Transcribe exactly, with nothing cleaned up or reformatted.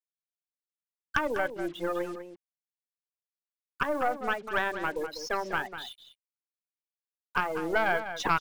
I love you, Julie. I love my grandmother so much. I love chocolate.